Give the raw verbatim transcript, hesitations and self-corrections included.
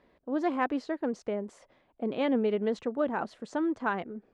It was a happy circumstance, and animated Mister Woodhouse for some time.